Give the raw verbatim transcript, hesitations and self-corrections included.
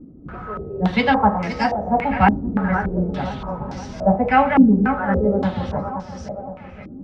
De fet, el patriarcat s'ha ocupat de fer caure en l'humà les seves necessitats.